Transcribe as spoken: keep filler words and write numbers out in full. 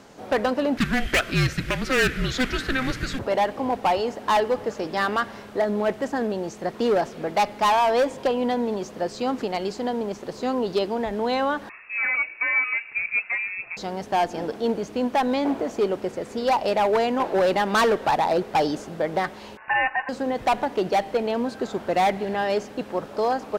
Perdón que lo interrumpa, este, vamos a ver, nosotros tenemos que superar como país algo que se llama las muertes administrativas, ¿verdad? Cada vez que hay una administración, finaliza una administración y llega una nueva, está haciendo, indistintamente si lo que se hacía era bueno o era malo para el país, ¿verdad? Es una etapa que ya tenemos que superar de una vez y por todas.